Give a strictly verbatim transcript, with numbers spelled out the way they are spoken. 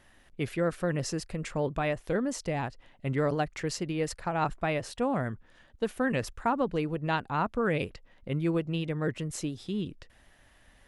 If your furnace is controlled by a thermostat and your electricity is cut off by a storm, the furnace probably would not operate and you would need emergency heat.